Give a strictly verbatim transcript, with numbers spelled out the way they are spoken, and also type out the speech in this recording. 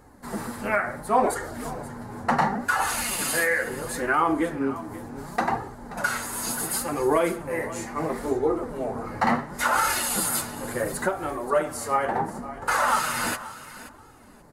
Alright, it's almost there we go. See, now I'm getting on the right edge. I'm going to put a little bit more. Okay, it's cutting on the right side.